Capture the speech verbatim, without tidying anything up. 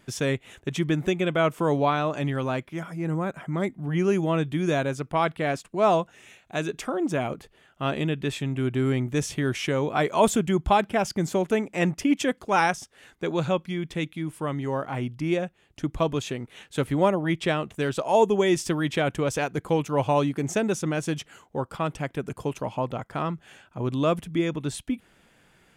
to say that you've been thinking about for a while and you're like, yeah, you know what? I might really want to do that as a podcast. Well, as it turns out, uh, in addition to doing this here show, I also do podcast consulting and teach a class that will help you take you from your idea to publishing. So if you want to reach out, there's all the ways to reach out to us at The Cultural Hall. You can send us a message or contact at the cultural hall dot com. I would love to be able to speak